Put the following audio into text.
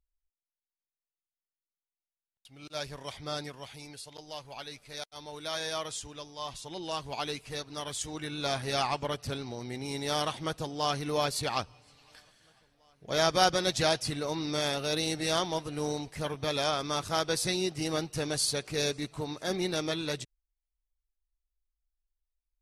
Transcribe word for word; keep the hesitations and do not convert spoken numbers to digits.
بسم الله الرحمن الرحيم. صلى الله عليك يا مولاي يا رسول الله، صلى الله عليك يا ابن رسول الله، يا عبرة المؤمنين، يا رحمة الله الواسعة، ويا باب نجاة الأمة، غريب يا مظلوم كربلاء، ما خاب سيدي من تمسك بكم، أمن من لجأ